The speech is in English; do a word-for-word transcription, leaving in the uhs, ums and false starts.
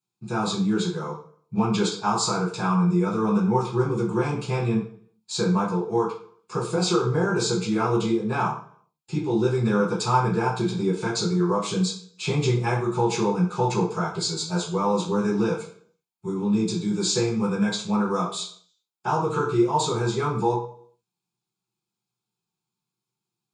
one thousand years ago, one just outside of town and the other on the north rim of the Grand Canyon, said Michael Ort, professor emeritus of geology at N A U. People living there at the time adapted to the effects of the eruptions, changing agricultural and cultural practices as well as where they live. We will need to do the same when the next one erupts. Albuquerque also has young volcanoes.